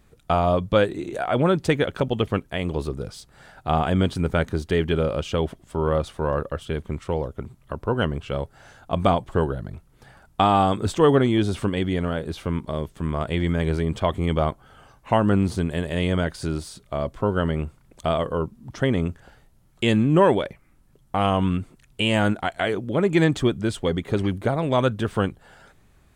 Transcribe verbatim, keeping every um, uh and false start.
Uh, but I want to take a couple different angles of this. Uh, I mentioned the fact because Dave did a, a show for us for our, our State of Control, our, our programming show, about programming. Um, the story we're going to use is from A V N, right? Is from uh, from uh, A V Magazine, talking about Harman's and, and A M X's uh, programming uh, or training in Norway. Um, and I, I want to get into it this way because we've got a lot of different